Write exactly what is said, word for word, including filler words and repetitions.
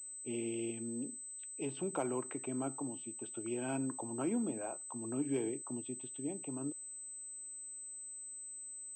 Eh, es un calor que quema como si te estuvieran, como no hay humedad, como no llueve, como si te estuvieran quemando